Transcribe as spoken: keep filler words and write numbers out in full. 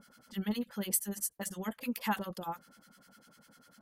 in many places as the working cattle dog.